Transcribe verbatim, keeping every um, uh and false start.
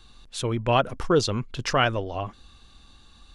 So he bought a prism to try the law.